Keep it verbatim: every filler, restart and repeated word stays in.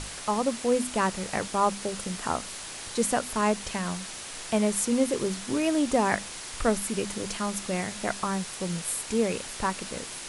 All the boys gathered at Rob Fulton's house, just outside town, and as soon as it was really dark, proceeded to the town square, their arms full of mysterious packages.